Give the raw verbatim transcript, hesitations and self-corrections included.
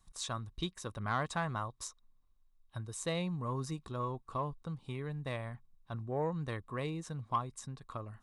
shone the peaks of the Maritime Alps, and the same rosy glow caught them here and there, and warmed their greys and whites into colour.